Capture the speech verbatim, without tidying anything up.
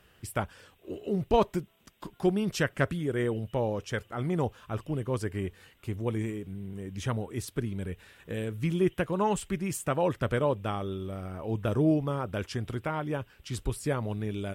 un po' t- cominci a capire un po' cert- almeno alcune cose che, che vuole mh, diciamo esprimere. eh, Villetta con ospiti, stavolta però dal, o da Roma, dal centro Italia ci spostiamo nel